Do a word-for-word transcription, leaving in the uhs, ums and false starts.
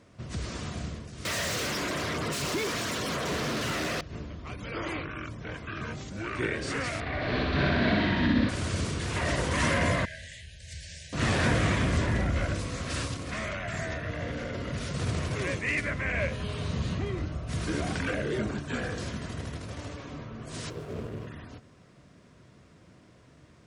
¿Qué es eso? ¡Revíveme!